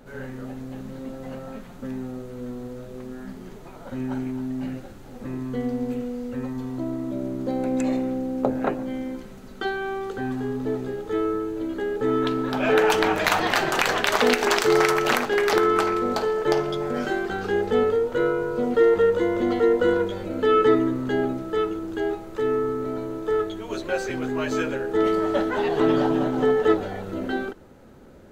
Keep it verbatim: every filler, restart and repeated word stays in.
There you go. Who was messing with my zither?